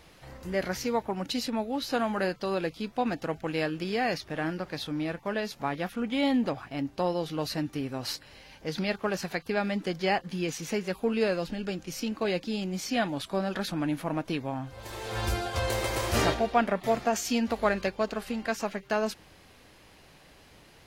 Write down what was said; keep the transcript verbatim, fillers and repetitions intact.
Le recibo con muchísimo gusto en nombre de todo el equipo Metrópoli al Día, esperando que su miércoles vaya fluyendo en todos los sentidos. Es miércoles efectivamente ya dieciséis de julio de dos mil veinticinco y aquí iniciamos con el resumen informativo. Zapopan reporta ciento cuarenta y cuatro fincas afectadas